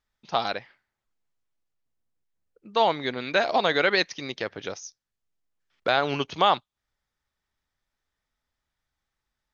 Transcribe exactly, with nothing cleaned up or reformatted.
Tarih. Doğum gününde ona göre bir etkinlik yapacağız. Ben unutmam.